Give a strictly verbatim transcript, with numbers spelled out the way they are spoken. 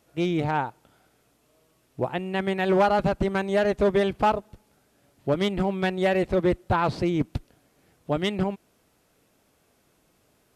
فيها، وأن من الورثة من يرث بالفرض، ومنهم من يرث بالتعصيب، ومنهم